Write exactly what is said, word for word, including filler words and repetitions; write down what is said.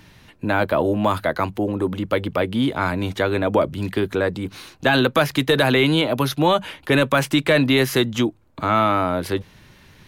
Nak kat rumah, kat kampung, duk beli pagi-pagi. Ah, ni cara nak buat bingka keladi. Dan lepas kita dah lenyek apa semua, kena pastikan dia sejuk. Ah, sejuk.